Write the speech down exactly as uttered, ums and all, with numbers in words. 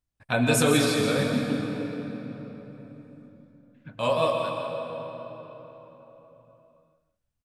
هندسه وش فاهم؟ اه اه